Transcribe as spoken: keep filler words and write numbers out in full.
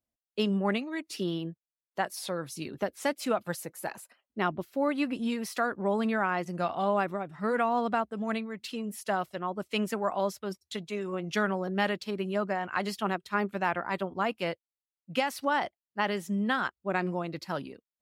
a morning routine that serves you, that sets you up for success. Now, before you you start rolling your eyes and go, oh, I've, I've heard all about the morning routine stuff and all the things that we're all supposed to do and journal and meditate and yoga, and I just don't have time for that or I don't like it. Guess what? That is not what I'm going to tell you.